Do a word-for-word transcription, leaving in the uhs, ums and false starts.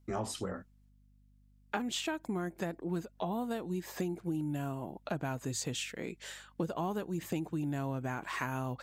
elsewhere. I'm shocked, Mark, that with all that we think we know about this history, with all that we think we know about how